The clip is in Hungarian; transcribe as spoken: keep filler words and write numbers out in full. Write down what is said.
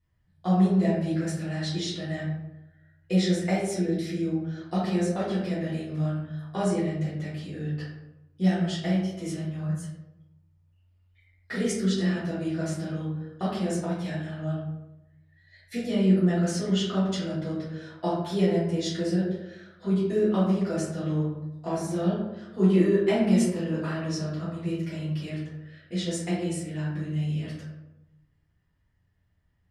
A minden vigasztalás Istene, és az egyszülött fiú, aki az Atya kebelén van, az jelentette ki őt. János egy tizennyolc. Krisztus tehát a vigasztaló, aki az Atyánál van. Figyeljük meg a szoros kapcsolatot a kijelentés között, hogy ő a vigasztaló azzal, hogy ő engesztelő áldozat a mi vétkeinkért és az egész világ bűneiért.